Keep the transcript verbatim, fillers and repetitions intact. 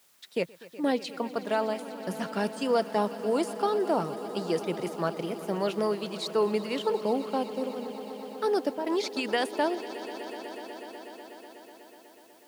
Мальчиком подралась. Закатила такой скандал. Если присмотреться, можно увидеть, что у медвежонка ухо оторвано. Оно-то парнишке и досталось.